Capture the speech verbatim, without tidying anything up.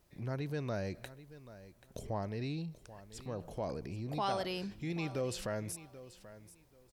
not even like not even like quantity, quantity. It's more of quality. You need quality. That, you need those friends.